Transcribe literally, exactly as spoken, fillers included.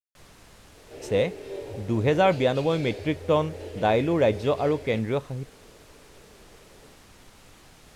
ছে দুহেজাৰ বিয়ানব্বৈ matric ton দাইলো ৰাজ্য আৰু কেন্দ্ৰীয় শাসিত